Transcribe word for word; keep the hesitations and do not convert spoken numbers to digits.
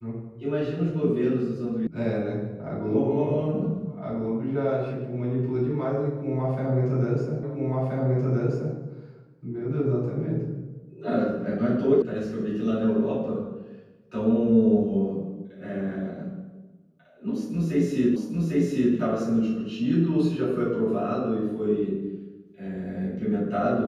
Hum. Imagina os governos usando isso. É, né, a Globo Oh. a Globo já, tipo, manipula demais e com uma ferramenta dessa com uma ferramenta dessa, meu Deus, dá até medo. Não, é não é à toa que parece que eu vi que lá na Europa estão, eh, não não sei se não sei se estava sendo discutido ou se já foi aprovado e foi, eh, implementado